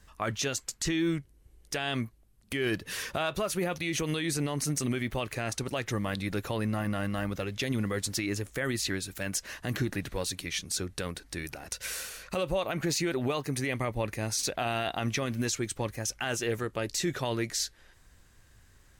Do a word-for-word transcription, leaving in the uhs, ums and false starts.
are just too damn good. Uh, plus, we have the usual news and nonsense on the movie podcast. I would like to remind you that calling nine nine nine without a genuine emergency is a very serious offence and could lead to prosecution, so don't do that. Hello, Pod. I'm Chris Hewitt. Welcome to the Empire Podcast. Uh, I'm joined in this week's podcast, as ever, by two colleagues.